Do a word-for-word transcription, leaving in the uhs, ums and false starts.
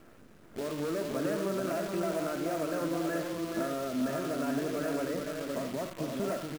और वो लोग भले उन्होंने लाल किला बना दिया, भले उन्होंने महल बना लिए बड़े बड़े और बहुत खूबसूरत,